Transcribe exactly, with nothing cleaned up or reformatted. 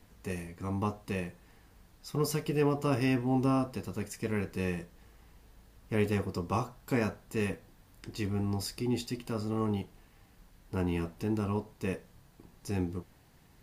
で頑張って、その先でまた平凡だって叩きつけられて、やりたいことばっかやって自分の好きにしてきたはずなのに、何やってんだろうって全部